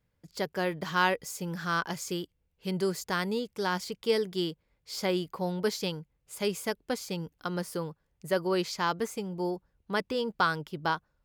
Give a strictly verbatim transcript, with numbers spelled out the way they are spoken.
ꯆꯀ꯭ꯔꯙꯥꯔ ꯁꯤꯡꯍ ꯑꯁꯤ ꯍꯤꯟꯗꯨꯁꯇꯥꯅꯤ ꯀ꯭ꯂꯥꯁꯤꯀꯦꯜꯒꯤ ꯁꯩꯈꯣꯡꯕꯁꯤꯡ, ꯁꯩꯁꯛꯄꯁꯤꯡ ꯑꯃꯁꯨꯡ ꯖꯒꯣꯏ ꯁꯥꯕꯁꯤꯡꯕꯨ ꯃꯇꯦꯡ ꯄꯥꯡꯈꯤꯕ